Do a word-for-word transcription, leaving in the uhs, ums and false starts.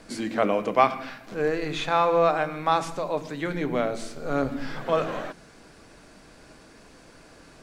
Sie, Karl Lauterbach. Ich habe einen Master of the Universe.